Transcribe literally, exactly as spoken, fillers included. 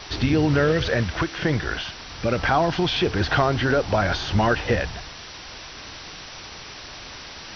steel nerves and quick fingers, but a powerful ship is conjured up by a smart head.